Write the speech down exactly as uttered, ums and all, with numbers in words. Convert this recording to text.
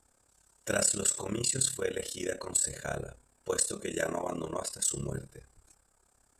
Tras los comicios fue elegida concejala, puesto que ya no abandonó hasta su muerte.